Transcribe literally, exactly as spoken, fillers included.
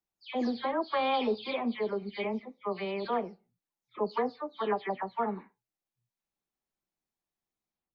El usuario puede elegir entre los diferentes proveedores propuestos por la plataforma.